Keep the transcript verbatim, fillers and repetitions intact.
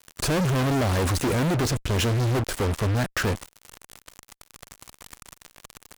Return home alive was the only bit of pleasure he hoped for from that trip.